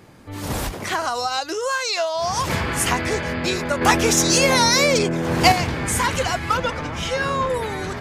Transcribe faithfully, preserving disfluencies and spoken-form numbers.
変わるわよ。サクビートたけしイエーイ。えさくらももこヒュー